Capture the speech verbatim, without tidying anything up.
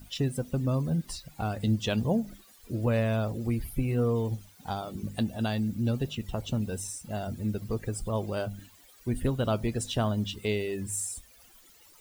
patches at the moment uh, in general, where we feel, um, and, and I know that you touch on this um, in the book as well, where we feel that our biggest challenge is